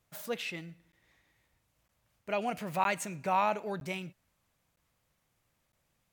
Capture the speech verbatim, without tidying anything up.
affliction, but I want to provide some God-ordained